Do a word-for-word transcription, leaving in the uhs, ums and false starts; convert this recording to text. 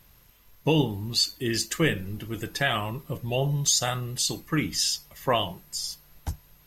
Bulmes is twinned with the town of Mons-Saint-Sulpice, France.